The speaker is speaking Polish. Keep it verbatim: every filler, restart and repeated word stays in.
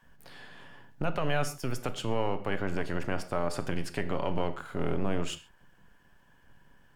Natomiast wystarczyło pojechać do jakiegoś miasta satelickiego obok, no już